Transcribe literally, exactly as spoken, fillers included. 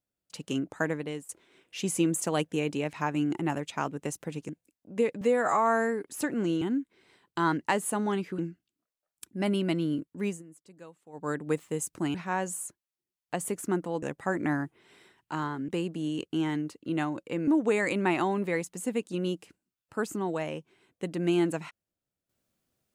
taking part of it is she seems to like the idea of having another child with this particular. There, there are certainly, um, as someone who many, many reasons to go forward with this plan, has a six-month-old partner, um, baby, and, you know, am aware in my own very specific, unique, personal way, the demands of